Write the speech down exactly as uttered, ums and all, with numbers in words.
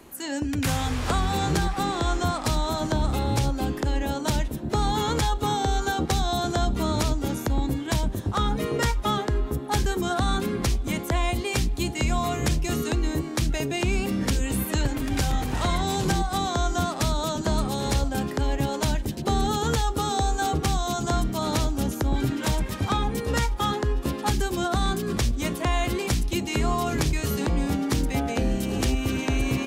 Ağla ağla ağla ağla karalar, bağla bağla bağla bağla, sonra an be an, adımı an, yeterli gidiyor gözünün bebeği hırsından. Ağla ağla ağla ağla karalar, bağla bağla bağla bağla, sonra an be an, adımı an, yeterli gidiyor gözünün bebeği.